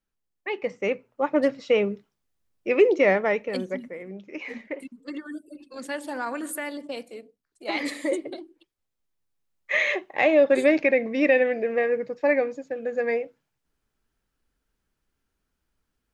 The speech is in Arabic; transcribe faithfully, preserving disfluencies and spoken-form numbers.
معي كساب واحمد الفيشاوي. يا بنتي انا معي كده انت مذاكره يا بنتي. انت بتقولي وانا كنت مسلسل معمول السنة اللي فاتت يعني. ايوه خدي بالك انا كبيره، انا من أنا كنت بتفرج على المسلسل ده زمان.